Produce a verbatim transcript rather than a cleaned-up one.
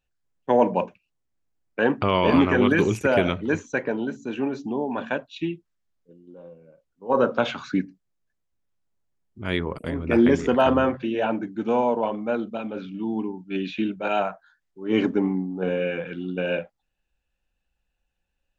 هو البطل. فاهم؟ اه لان انا كان برضو قلت لسه كده. لسه كان لسه جون سنو ما خدش ال- الوضع بتاع شخصيته. ايوه فاهم؟ ايوه ده كان لسه حقيقي بقى فعلا. منفي عند الجدار وعمال بقى مذلول وبيشيل بقى ويخدم آه، ال-